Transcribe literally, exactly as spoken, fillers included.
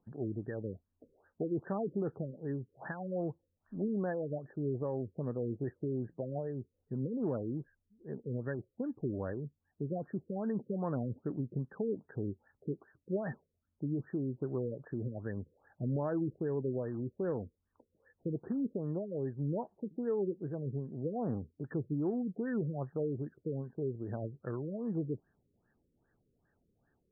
altogether. What we'll try to look at is how we may have actually resolved some of those issues by, in many ways, in, in a very simple way, is actually finding someone else that we can talk to to express the issues that we're actually having and why we feel the way we feel. So the key thing there is not to feel that there's anything wrong, because we all do have those experiences. We have a range of